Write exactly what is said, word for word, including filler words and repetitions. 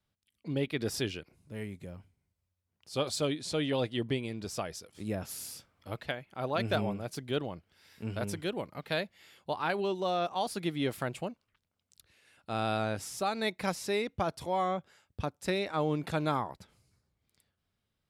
make a decision. There you go. So so so you're like you're being indecisive. Yes. Okay. I like mm-hmm. that one. That's a good one. Mm-hmm. That's a good one. Okay. Well, I will uh, also give you a French one. Uh, ça n'est cassé pas trois pâtés à un canard.